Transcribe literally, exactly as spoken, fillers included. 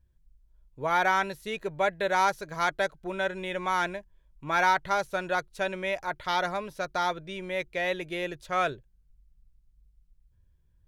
वाराणसीक बड्ड रास घाटक पुनर्निर्माण मराठा संरक्षणमे अठारहम शताब्दीमे कयल गेल छल।